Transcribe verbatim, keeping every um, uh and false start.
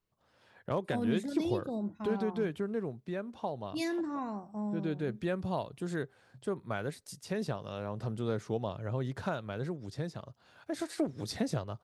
然后感觉一会儿，哦、对对对，就是那种鞭炮嘛，鞭炮，哦、对对对，鞭炮就是就买的是几千响的，然后他们就在说嘛，然后一看买的是五千响的，哎，说这是五千响的，